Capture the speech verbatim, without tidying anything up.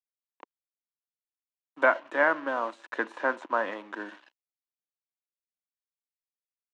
That damn mouse could sense my anger.